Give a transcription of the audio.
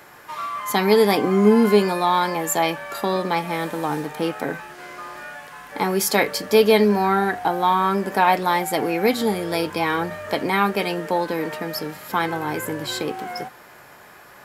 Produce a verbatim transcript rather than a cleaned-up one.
So I'm really like moving along as I pull my hand along the paper. And we start to dig in more along the guidelines that we originally laid down, but now getting bolder in terms of finalizing the shape of the